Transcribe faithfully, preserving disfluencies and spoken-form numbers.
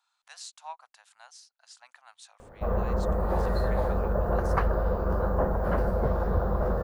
This talkativeness, as Lincoln himself realized, was a very valuable lesson.